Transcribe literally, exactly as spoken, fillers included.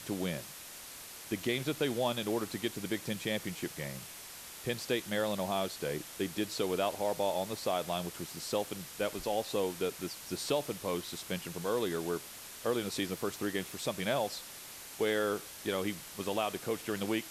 to win. The games that they won in order to get to the Big Ten championship game, Penn State, Maryland, Ohio State, they did so without Harbaugh on the sideline, which was the self that was also the, the, the self-imposed suspension from earlier, where early in the season, the first three games for something else, where, you know, he was allowed to coach during the week,